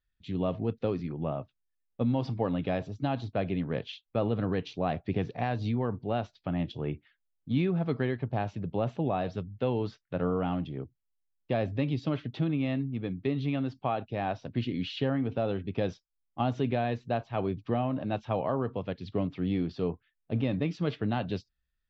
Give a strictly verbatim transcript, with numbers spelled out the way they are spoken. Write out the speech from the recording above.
you love with those you love. But most importantly, guys, it's not just about getting rich, it's about living a rich life, because as you are blessed financially, you have a greater capacity to bless the lives of those that are around you. Guys, thank you so much for tuning in. You've been binging on this podcast. I appreciate you sharing with others, because honestly, guys, that's how we've grown, and that's how our ripple effect has grown through you. So again, thanks so much for not just